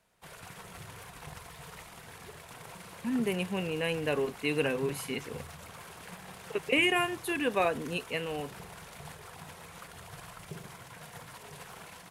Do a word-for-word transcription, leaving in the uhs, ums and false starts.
なんで日本にないんだろうっていうぐらい美味しいですよ。これベーランチョルバに、あの、